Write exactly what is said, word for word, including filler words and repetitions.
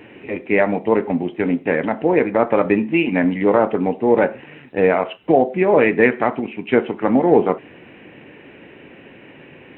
eh, che ha motore combustione interna, poi è arrivata la benzina, è migliorato il motore eh, a scoppio ed è stato un successo clamoroso.